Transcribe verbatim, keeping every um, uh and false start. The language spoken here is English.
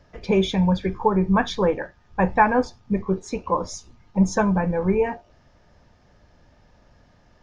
adaptation was recorded much later by Thanos Mikroutsikos and sung by Maria